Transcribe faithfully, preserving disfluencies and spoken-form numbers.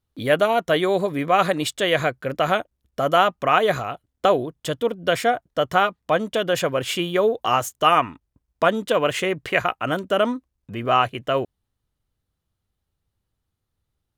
यदा तयोः विवाहनिश्चयः कृतः तदा प्रायः तौ चतुर्दश तथा पञ्चदश वर्षीयौ आस्ताम्, पञ्च वर्षेभ्यः अनन्तरं विवाहितौ।